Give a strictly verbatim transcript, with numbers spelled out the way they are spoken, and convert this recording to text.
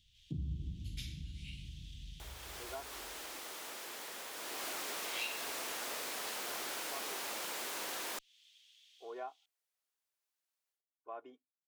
親、わび